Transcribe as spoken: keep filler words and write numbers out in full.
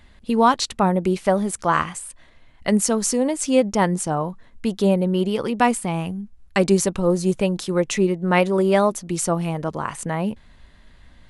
He watched Barnaby fill his glass, and so soon as he had done so, began immediately by saying, "I do suppose you think you were treated mightily ill to be so handled last night?"